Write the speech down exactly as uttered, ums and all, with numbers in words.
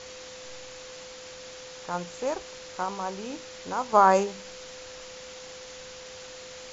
концерт хамали наваи